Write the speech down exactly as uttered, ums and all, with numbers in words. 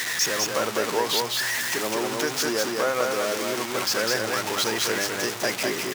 Hicieron un par de cosas que no me gusta estudiar para los parciales, una cosa diferente. Hay que